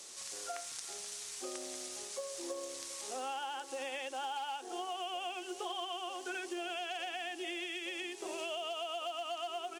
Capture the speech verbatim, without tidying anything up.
Atena con todo el genitor